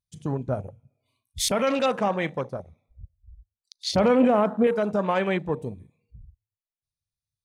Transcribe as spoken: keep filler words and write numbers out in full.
ఉంటారు. సడన్గా కామ్ అయిపోతారు. సడన్గా ఆత్మీయత అంతా మాయమైపోతుంది.